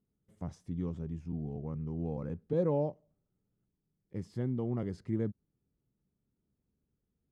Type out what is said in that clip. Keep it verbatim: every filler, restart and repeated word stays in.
fastidiosa di suo quando vuole, però essendo una che scrive